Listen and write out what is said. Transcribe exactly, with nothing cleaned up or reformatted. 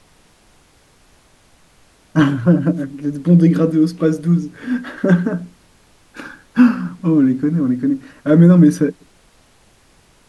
Les bons dégradés au space douze. Oh, on les connaît, on les connaît. Ah, mais non, mais ça.